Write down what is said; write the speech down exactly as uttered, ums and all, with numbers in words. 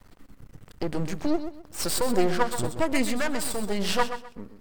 Et donc du coup, ce sont des gens, ce ne sont pas des humains, mais ce sont des gens